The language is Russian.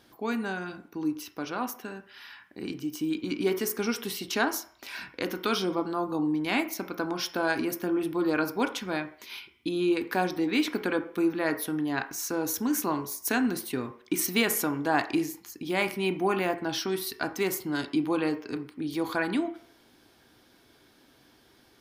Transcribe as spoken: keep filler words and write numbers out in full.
Спокойно плыть, пожалуйста, идите. И я тебе скажу, что сейчас это тоже во многом меняется, потому что я становлюсь более разборчивая, и каждая вещь, которая появляется у меня с смыслом, с ценностью и с весом, да, и я к ней более отношусь ответственно и более ее храню.